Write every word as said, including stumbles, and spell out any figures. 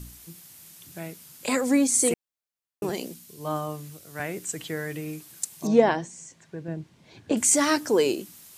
Right. Every single feeling. Love, right? Security. Yes. It's within. Exactly.